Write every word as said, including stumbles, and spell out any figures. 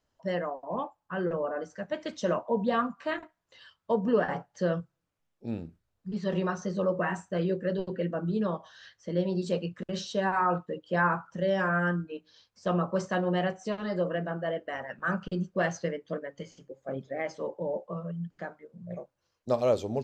però, allora, le scarpette ce l'ho o bianche o bluette. Mm. Mi sono rimaste solo queste. Io credo che il bambino, se lei mi dice che cresce alto e che ha tre anni, insomma, questa numerazione dovrebbe andare bene, ma anche di questo eventualmente si può fare il reso o, o il cambio numero. No, allora sono molto